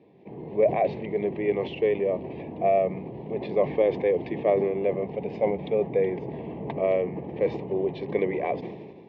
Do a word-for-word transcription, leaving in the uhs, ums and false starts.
We're actually going to be in Australia, um, which is our first day of two thousand eleven for the Summerfield Days um, Festival, which is going to be absolutely